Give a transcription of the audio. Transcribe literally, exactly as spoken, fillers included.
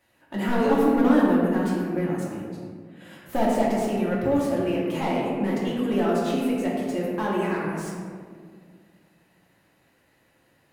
and how we often rely on them without even realising it. Third Sector Senior Reporter Liam Kay met Equally Ours Chief Executive Ali Harris